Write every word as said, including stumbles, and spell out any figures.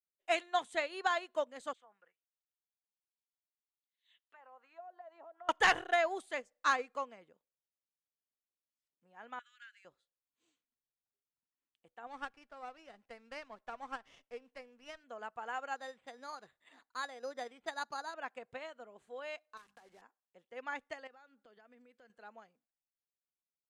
Él no se iba a ir con esos hombres. Pero Dios le dijo, no te rehúses a ir con ellos. Mi alma adora a Dios. Estamos aquí todavía, entendemos, estamos entendiendo la palabra del Señor. Aleluya. Y dice la palabra que Pedro fue hasta allá. El tema es te levanto, ya mismito entramos ahí.